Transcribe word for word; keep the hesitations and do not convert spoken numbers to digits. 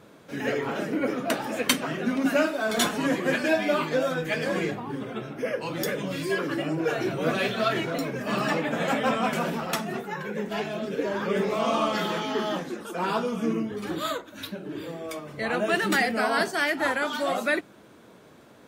دي مسابقه بيتكلم ايه؟ هو بيتكلم ايه؟ ولا ايه لايف؟ تعالوا زوروا يا ربنا ما يقطعهاش عادي يا رب.